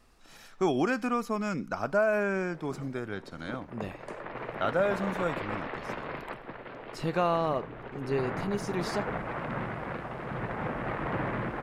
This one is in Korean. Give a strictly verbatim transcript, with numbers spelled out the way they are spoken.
그 올해 들어서는 나달도 상대를 했잖아요. 네. 나달 선수와의 경기는 어땠어요? 제가 이제 테니스를 시작